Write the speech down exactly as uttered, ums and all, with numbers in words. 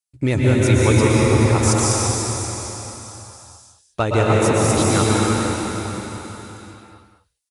Mehr hören Sie heute im Podcast. Bei der Reise sich nach